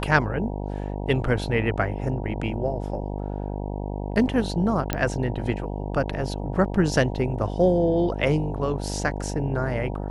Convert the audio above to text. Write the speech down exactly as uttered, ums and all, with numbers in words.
Cameron, impersonated by Henry B. Walthall, enters not as an individual, but as representing the whole Anglo-Saxon Niagara.